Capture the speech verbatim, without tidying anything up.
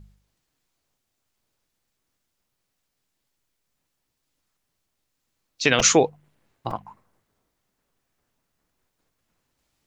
技能树啊，